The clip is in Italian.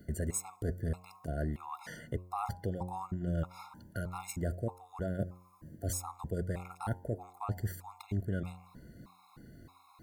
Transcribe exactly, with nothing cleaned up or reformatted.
mezza di acqua per taglio e partono con uh, di acqua pura, passando poi per acqua con qualche fonte di inquinamento.